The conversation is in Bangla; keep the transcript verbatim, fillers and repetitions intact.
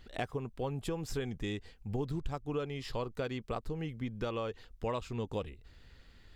এখন পঞ্চম শ্রেণীতে বধূ ঠাকুরানী সরকারি প্রাথমিক বিদ্যালয় পড়াশুনো করে।